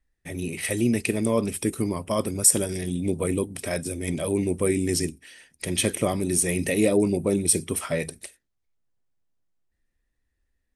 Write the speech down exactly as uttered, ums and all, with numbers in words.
يعني خلينا كده نقعد نفتكر مع بعض مثلا الموبايلات بتاعت زمان. اول موبايل نزل كان شكله عامل ازاي؟ انت ايه اول موبايل مسكته في حياتك؟